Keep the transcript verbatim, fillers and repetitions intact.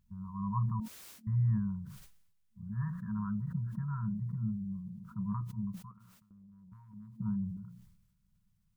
معلومات ضرورية ماشي. أنا ما عنديش مشكلة أديك الخبرات والنصائح في الموضوع مثلا